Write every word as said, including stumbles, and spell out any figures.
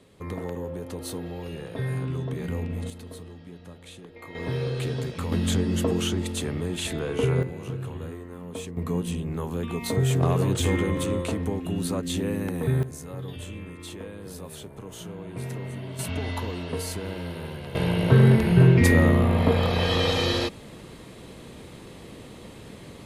Robię to co moje, lubię robić to co lubię, tak się koję. Kiedy kończę już po szychcie, myślę, że może kolejne osiem godzin nowego coś urodzić. A wieczorem dzięki Bogu za dzień, za rodziny Cię. Zawsze proszę o jej zdrowie i spokojny sen. Tak.